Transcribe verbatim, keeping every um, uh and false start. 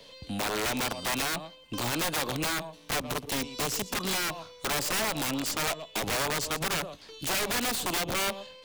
मल्लमर्दन गहन जघन प्रभृति पेशीपूर्ण रस मांस अवयव सबुर यौवन सुलभ